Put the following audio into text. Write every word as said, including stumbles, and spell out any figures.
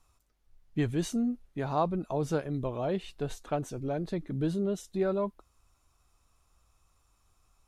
Wir wissen, wir haben außer im Bereich des Transatlantic Business Dialogue